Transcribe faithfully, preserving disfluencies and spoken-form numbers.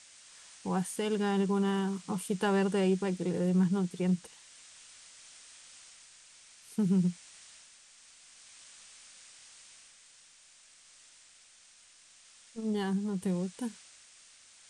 o acelga, alguna hojita verde ahí para que le dé más nutriente. Ya, ¿no te gusta?